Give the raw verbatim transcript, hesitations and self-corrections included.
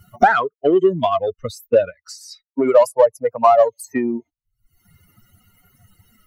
about older model prosthetics. We would also like to make a model to